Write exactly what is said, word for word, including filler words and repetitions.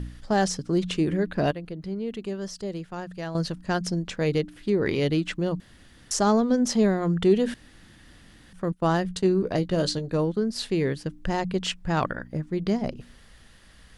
placidly chewed her cud and continued to give a steady five gallons of concentrated fury at each meal. Solomon's harem dutifully from five to a dozen golden spheres of packaged powder every day.